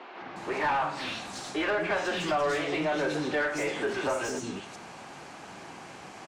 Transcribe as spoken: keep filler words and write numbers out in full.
We have either transition memory under the staircase, this is under the